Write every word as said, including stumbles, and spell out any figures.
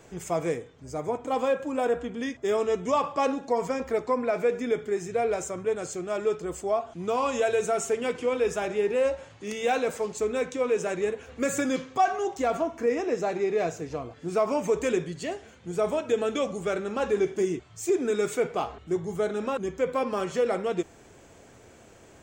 une faveur. Nous avons travaillé pour la République et on ne doit pas nous convaincre, comme l'avait dit le président de l'Assemblée nationale l'autre fois. Non, il y a les enseignants qui ont les arriérés, il y a les fonctionnaires qui ont les arriérés. Mais ce n'est pas nous qui avons créé les arriérés à ces gens-là. Nous avons voté le budget, nous avons demandé au gouvernement de le payer. S'il ne le fait pas, le gouvernement ne peut pas manger la noix de...